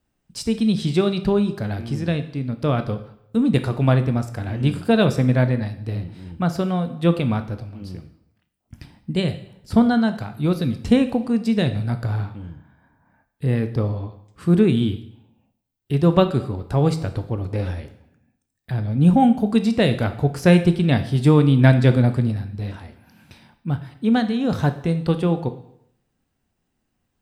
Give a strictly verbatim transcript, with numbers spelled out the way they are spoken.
地的に非常に遠いから来づらいっていうのと、うん、あと海で囲まれてますから、うん、陸からは攻められないんで、うん、まあ、その条件もあったと思うんですよ、うん、でそんな中、要するに帝国時代の中、うん、えーと古い江戸幕府を倒したところで、はい、あの日本国自体が国際的には非常に軟弱な国なんで、はい、まあ、今でいう発展途上国